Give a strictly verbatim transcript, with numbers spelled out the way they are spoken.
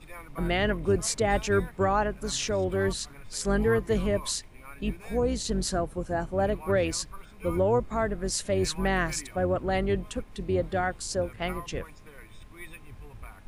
A man of good stature, broad at the shoulders, slender at the hips, he poised himself with athletic grace, the lower part of his face masked by what Lanyard took to be a dark silk handkerchief.